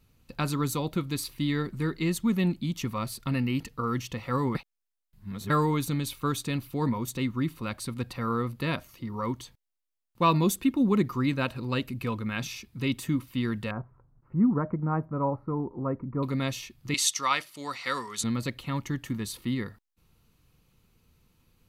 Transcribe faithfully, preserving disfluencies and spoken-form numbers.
As a result of this fear, there is within each of us an innate urge to heroism. Heroism is first and foremost a reflex of the terror of death, he wrote. While most people would agree that, like Gilgamesh, they too fear death, few recognize that also, like Gilgamesh, they strive for heroism as a counter to this fear.